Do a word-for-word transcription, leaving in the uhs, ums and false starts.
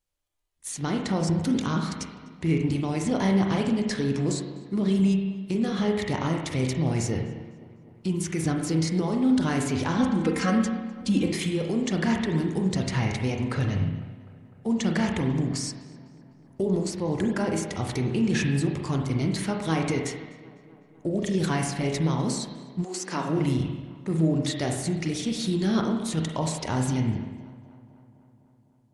zweitausendacht bilden die Mäuse eine eigene Tribus, Morini, innerhalb der Altweltmäuse. Insgesamt sind neununddreißig Arten bekannt, die in vier Untergattungen unterteilt werden können. Untergattung Mus. Omus burduga ist auf dem indischen Subkontinent verbreitet. Odi-Reisfeldmaus, Mus caroli, bewohnt das südliche China und Südostasien.